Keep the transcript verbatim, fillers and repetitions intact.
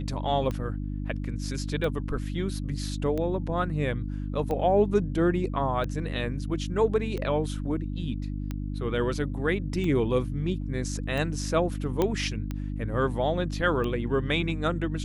to Oliver had consisted of a profuse bestowal upon him of all the dirty odds and ends which nobody else would eat. So there was a great deal of meekness and self-devotion in her voluntarily remaining under Mister